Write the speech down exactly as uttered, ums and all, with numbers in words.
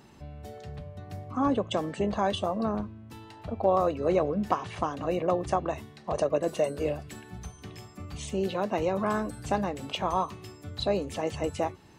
蝦肉就唔算太爽啦，不過如果有碗白飯可以撈汁咧，我就覺得正啲啦。試咗第一 round 真係唔錯，雖然細細隻，